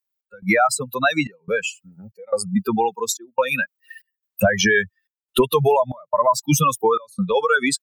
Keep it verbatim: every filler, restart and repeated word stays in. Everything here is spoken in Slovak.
tak ja som to nevidel, vieš. Teraz by to bolo proste úplne iné. Takže toto bola moja prvá skúsenosť, povedal som, dobre,